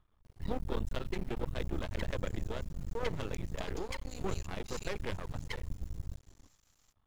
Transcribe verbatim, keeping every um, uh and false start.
মোৰ কনসাল্টিং ব্যৱসায়টো লাহে লাহে বাঢ়ি যোৱাত বৰ ভাল লাগিছে আৰু মোৰ হাই প্ৰফাইল গ্ৰাহক আছে।